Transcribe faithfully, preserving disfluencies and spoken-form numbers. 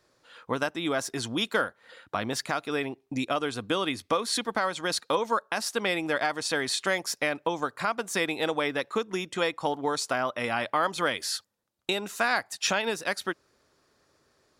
or that the U S is weaker. By miscalculating the other's abilities, both superpowers risk overestimating their adversary's strengths and overcompensating in a way that could lead to a Cold War-style A I arms race. In fact, China's expert